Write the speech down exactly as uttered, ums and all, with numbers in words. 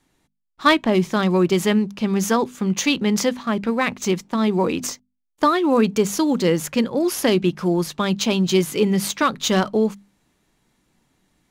Hypothyroidism can result from treatment of hyperactive thyroid. Thyroid disorders can also be caused by changes in the structure or